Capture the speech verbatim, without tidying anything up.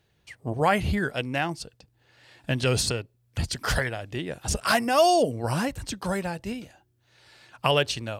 right here, announce it. And Joe said, that's a great idea. I said, I know, right? That's a great idea. I'll let you know.